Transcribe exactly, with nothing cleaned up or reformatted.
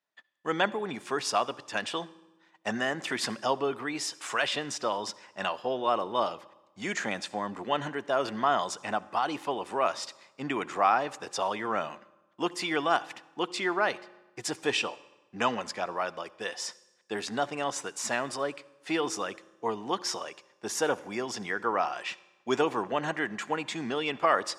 Remember when you first saw the potential? And then through some elbow grease, fresh installs, and a whole lot of love, you transformed one hundred thousand miles and a body full of rust into a drive that's all your own. Look to your left. Look to your right. It's official. No one's got a ride like this. There's nothing else that sounds like, feels like, or looks like the set of wheels in your garage. With over one hundred twenty-two million parts,